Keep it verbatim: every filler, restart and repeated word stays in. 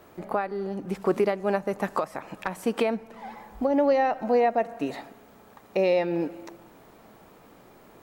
el cual discutir algunas de estas cosas. Así que, bueno, voy a, voy a partir. Eh,